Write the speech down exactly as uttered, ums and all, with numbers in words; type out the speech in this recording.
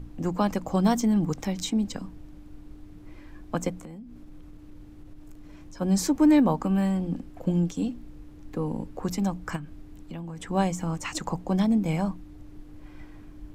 누구한테 권하지는 못할 취미죠. 어쨌든 저는 수분을 머금은 공기, 또 고즈넉함 이런 걸 좋아해서 자주 걷곤 하는데요.